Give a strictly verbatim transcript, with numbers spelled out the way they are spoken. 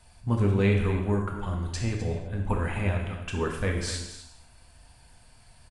Mother laid her work upon the table and put her hand up to her face.